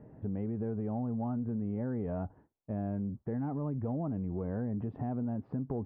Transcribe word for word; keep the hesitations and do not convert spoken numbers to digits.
So maybe they're the only ones in the area, and they're not really going anywhere, and just having that simple